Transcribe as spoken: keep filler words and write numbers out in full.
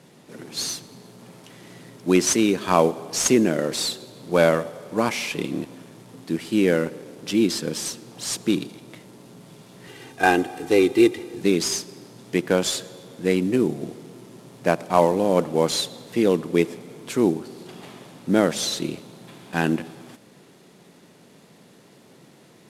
We see how sinners were rushing to hear Jesus speak. And they did this because they knew that our Lord was filled with truth, mercy, and